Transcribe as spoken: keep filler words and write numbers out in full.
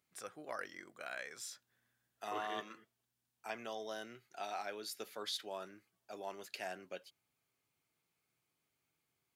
So who are you guys? Um, okay. I'm Nolan. Uh, I was the first one, along with Ken, but